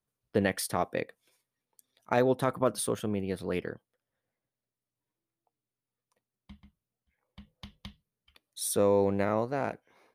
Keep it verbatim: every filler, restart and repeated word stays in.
the next topic. I will talk about the social medias later. So now that